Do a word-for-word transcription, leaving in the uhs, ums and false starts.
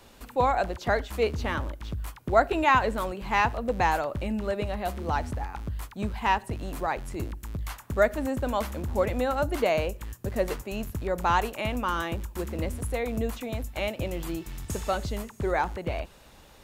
Four of the Church Fit Challenge. Working out is only half of the battle in living a healthy lifestyle. You have to eat right too. Breakfast is the most important meal of the day because it feeds your body and mind with the necessary nutrients and energy to function throughout the day.